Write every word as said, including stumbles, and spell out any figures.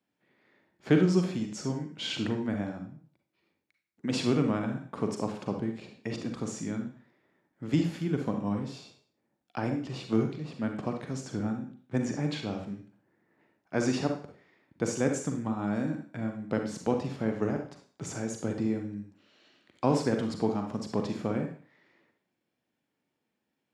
Philosophie zum Schlummern. Mich würde mal, kurz off-topic, echt interessieren, wie viele von euch eigentlich wirklich meinen Podcast hören, wenn sie einschlafen. Also ich habe das letzte Mal ähm, beim Spotify Wrapped, das heißt bei dem Auswertungsprogramm von Spotify,